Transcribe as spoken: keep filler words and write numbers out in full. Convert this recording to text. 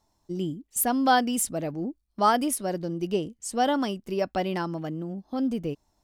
ಲಿ ಸಂವಾದಿ ಸ್ವರವು ವಾದಿ ಸ್ವರದೊಂದಿಗೆ ಸ್ವರಮೈತ್ರಿಯ ಪರಿಣಾಮವನ್ನು ಹೊಂದಿದೆ.